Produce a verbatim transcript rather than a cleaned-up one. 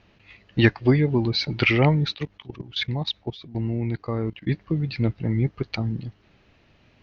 Як виявилося, державні структури усіма способами уникають відповіді на прямі питання.